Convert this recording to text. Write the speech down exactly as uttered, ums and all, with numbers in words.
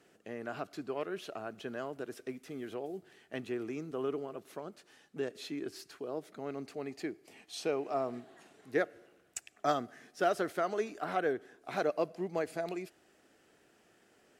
And I have two daughters, uh, Janelle, that is eighteen years old, and Jaylene, the little one up front, that she is twelve, going on twenty-two. So, um, yep. Um, so as our family, I had to, I had to uproot my family